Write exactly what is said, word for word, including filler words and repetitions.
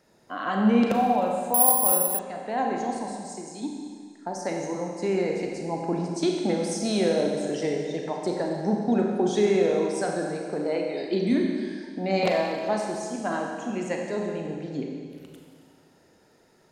un élan fort sur Quimper, les gens s'en sont saisis, grâce à une volonté effectivement politique, mais aussi, euh, parce que j'ai porté quand même beaucoup le projet euh, au sein de mes collègues élus, mais euh, grâce aussi ben, à tous les acteurs de l'immobilier.